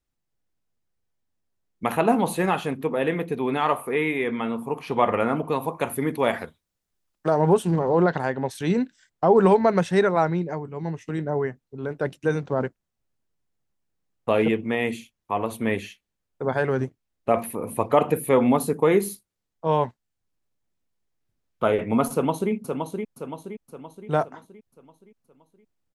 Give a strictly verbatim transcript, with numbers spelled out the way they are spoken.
ما خلاها مصريين عشان تبقى ليميتد ونعرف ايه، ما نخرجش بره، لان انا ممكن افكر في مية واحد. لا ما بص، ما اقول لك على حاجه، مصريين او اللي هم المشاهير العامين، او اللي هم مشهورين قوي يعني، اللي انت اكيد لازم تبقى عارف. طيب ماشي خلاص ماشي. تبقى حلوه دي. طب ف- فكرت في ممثل كويس. اه. طيب ممثل مصري، ممثل مصري، ممثل مصري، ممثل مصري، لا. ممثل مصري، ممثل مصري، ممثل مصري.